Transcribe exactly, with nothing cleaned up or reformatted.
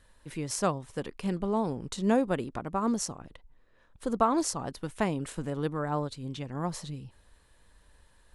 for yourself that it can belong to nobody but a Barmecide, for the Barmecides were famed for their liberality and generosity.